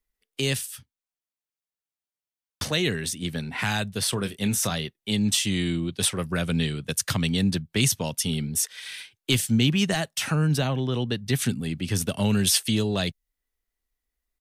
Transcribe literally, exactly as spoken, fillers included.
if players even had the sort of insight into the sort of revenue that's coming into baseball teams, if maybe that turns out a little bit differently because the owners feel like